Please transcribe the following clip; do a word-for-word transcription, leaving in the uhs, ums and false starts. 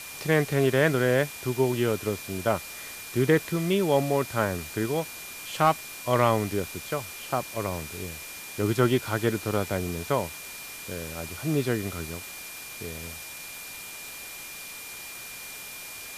텐텐일의 노래 두 곡 이어 들었습니다. Do That To Me One More Time 그리고 Shop Around 였었죠. Shop Around. 예. 여기저기 가게를 돌아다니면서 예, 아주 합리적인 가격. 예.